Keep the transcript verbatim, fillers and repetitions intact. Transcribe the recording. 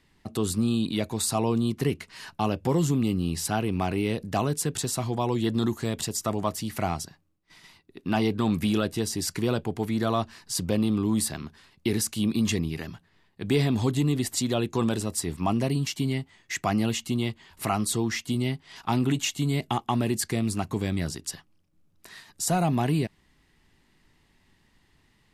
To zní jako salonní trik, ale porozumění Sary Marie dalece přesahovalo jednoduché představovací fráze. Na jednom výletě si skvěle popovídala s Benym Lewisem, irským inženýrem. Během hodiny vystřídali konverzaci v mandarínštině, španělštině, francouzštině, angličtině a americkém znakovém jazyce. Sara Maria